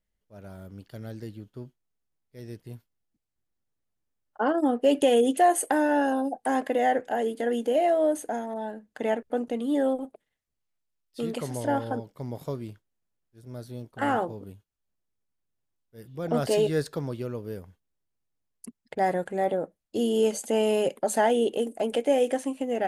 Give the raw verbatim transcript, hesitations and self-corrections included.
para mi canal de YouTube. ¿Qué hay de ti? Ah, ok, ¿te dedicas a, a crear, a editar videos, a crear contenido? ¿En Sí, qué estás trabajando? como, como hobby. Es más bien como un Ah, hobby. Eh, Bueno, ok, así yo es como yo lo veo. claro, claro. Y este, o sea, ¿y en, en qué te dedicas en general?